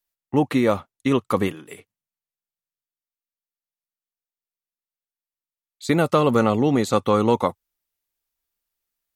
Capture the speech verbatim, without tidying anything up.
Lukija Ilkka Villi. Sinä talvena lumi satoi lokakuussa.